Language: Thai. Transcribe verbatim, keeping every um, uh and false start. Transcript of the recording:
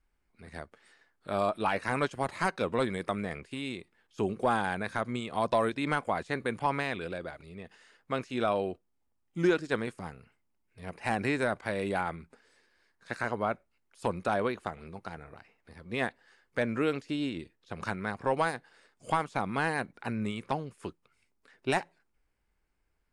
นะครับหลายครั้งโดยเฉพาะถ้าเกิดว่าเราอยู่ในตำแหน่งที่สูงกว่านะครับมี authority มากกว่าเช่นเป็นพ่อแม่หรืออะไรแบบนี้เนี่ยบางทีเราเลือกที่จะไม่ฟังนะครับแทนที่จะพยายามคล้ายๆกับว่าสนใจว่าอีกฝั่งนึงต้องการอะไรนะครับเนี่ยเป็นเรื่องที่สำคัญมากเพราะว่าความสามารถอันนี้ต้องฝึกและ